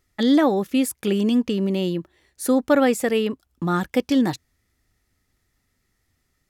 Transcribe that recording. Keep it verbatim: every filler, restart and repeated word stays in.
നല്ല office cleaning ടീമിനെയും സൂപ്പർവൈസറെയും മാർക്കറ്റിൽ നഷ്ട